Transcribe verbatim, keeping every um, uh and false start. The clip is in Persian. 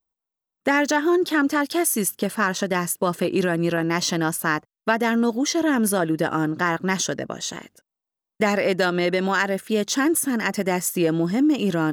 در جهان کمتر کسی است که فرش دستباف ایرانی را نشناسد و در نقوش رمزآلود آن غرق نشده باشد. در ادامه به معرفی چند صنعت دستی مهم ایران